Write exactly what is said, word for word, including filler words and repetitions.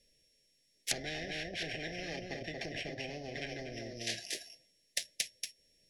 A més, es nega el Partit Conservador del Regne Unit.